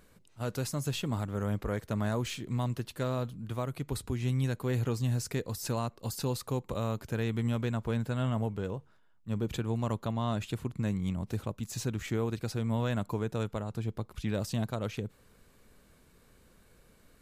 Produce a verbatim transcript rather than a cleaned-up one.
Ale to je snad se všema hardwarovými projektama. Já už mám teďka dva roky po zpoždění takový hrozně hezký oscilát, osciloskop, který by měl být napojený ten na mobil. Měl by před dvouma rokama a ještě furt není. No. Ty chlapíci se dušujou, teďka se vymlouvají na covid a vypadá to, že pak přijde asi nějaká další